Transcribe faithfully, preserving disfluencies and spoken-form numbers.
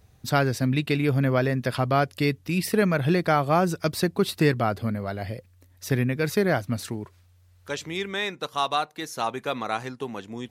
साज असम्बली के लिए होने वाले इंतखाबात के तीसरे मरहले का आगाज अब से कुछ देर बाद होने वाला है। श्रीनगर से रियाज मसरूर। कश्मीर में इंतखाबात के साबिका मराहिल तो मजमूई